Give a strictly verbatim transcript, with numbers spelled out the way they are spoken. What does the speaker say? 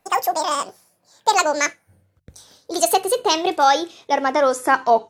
di caucciù per, per la gomma. Il diciassette settembre poi l'Armata Rossa occupa